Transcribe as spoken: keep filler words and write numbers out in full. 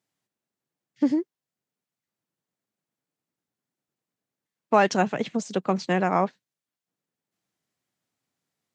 Mhm. Volltreffer. Ich wusste, du kommst schnell darauf.